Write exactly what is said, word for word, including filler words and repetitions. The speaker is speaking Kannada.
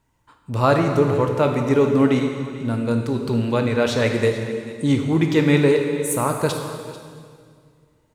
ಭಾರಿ ದೊಡ್ಡ ಹೊಡೆತ ಬಿದ್ದಿರೋದು ನೋಡಿ ನಂಗಂತೂ ತುಂಬ ನಿರಾಶೆ ಆಗಿದೆ. ಈ ಹೂಡಿಕೆ ಮೇಲೆ ಸಾಕಷ್ಟು